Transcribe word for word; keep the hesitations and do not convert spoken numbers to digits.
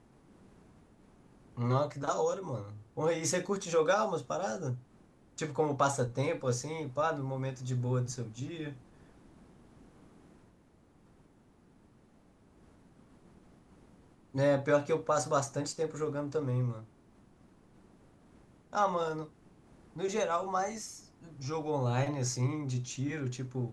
Não, que da hora, mano. Pô, e você curte jogar umas paradas? Tipo como passatempo, assim, pá, no momento de boa do seu dia? É, pior que eu passo bastante tempo jogando também, mano. Ah, mano, no geral, mais jogo online, assim, de tiro, tipo.